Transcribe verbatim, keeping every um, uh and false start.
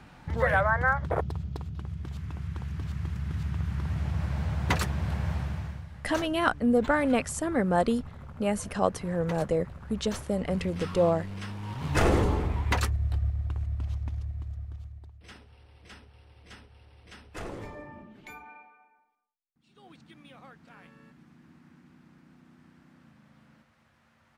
de La Habana. Coming out in the barn next summer, Muddy, Nancy called to her mother, who just then entered the door. She's always giving me a hard time.